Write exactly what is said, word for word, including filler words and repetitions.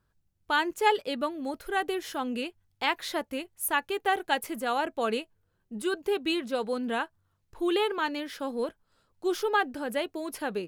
পাঞ্চাল এবং মথুরাদের সঙ্গে একসাথে সাকেতার কাছে যাওয়ার পরে, যুদ্ধে বীর যবনরা ফুলের মানের শহর কুসুমাধ্বজায় পৌঁছাবে।